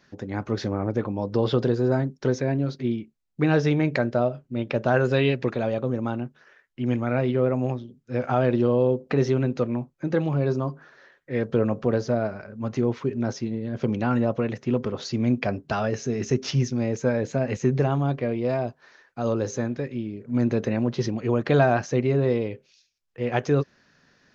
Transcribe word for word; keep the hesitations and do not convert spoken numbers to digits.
Tenía aproximadamente como doce o trece años, trece años y bien así me encantaba, me encantaba esa serie porque la veía con mi hermana y mi hermana y yo éramos, eh, a ver, yo crecí en un entorno entre mujeres, ¿no? Eh, pero no por ese motivo fui, nací afeminado ni nada por el estilo, pero sí me encantaba ese, ese chisme, esa, esa, ese drama que había adolescente y me entretenía muchísimo. Igual que la serie de eh, H dos